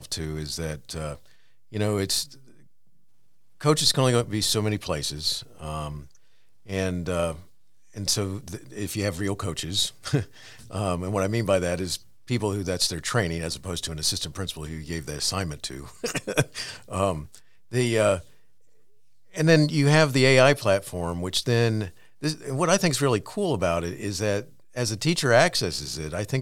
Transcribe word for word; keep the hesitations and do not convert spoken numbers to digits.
to is that, uh, you know, it's coaches can only be so many places. Um, and, uh, and so th- if you have real coaches, um, and what I mean by that is people who that's their training as opposed to an assistant principal who you gave the assignment to, um, the, uh, and then you have the A I platform, which then this, what I think is really cool about it is that as a teacher accesses it, I think